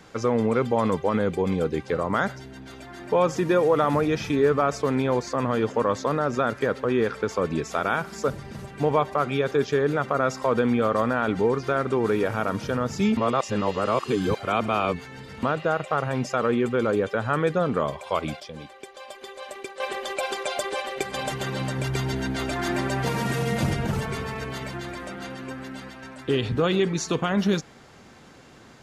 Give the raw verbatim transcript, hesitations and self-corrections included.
از امور بانوان بنیاد کرامت، بازدید علمای شیعه و سنی استانهای خراسان از ظرفیت‌های اقتصادی سرخس، موفقیت چهل نفر از خادمیاران البرز در دوره حرم شناسی، مالا سناورا یحرب و در فرهنگ سرای ولایت همدان را خواهید شنید. اهدای بیست و پنج